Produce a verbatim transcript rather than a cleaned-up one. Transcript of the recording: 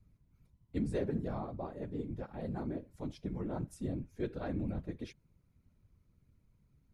Im selben Jahr war er wegen der Einnahme von Stimulantien für drei Monate gesperrt.